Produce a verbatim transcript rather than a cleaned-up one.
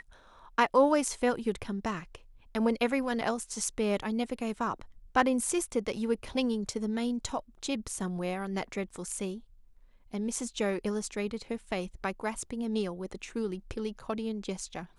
I always felt you'd come back, and when everyone else despaired, I never gave up, but insisted that you were clinging to the main top jib somewhere on that dreadful sea." And Missus Joe illustrated her faith by grasping Emil with a truly Pillicodian gesture.